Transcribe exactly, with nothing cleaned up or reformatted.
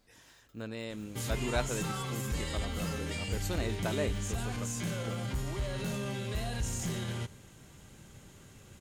non è la durata degli studi che fa la bravura di una persona, è il talento soprattutto.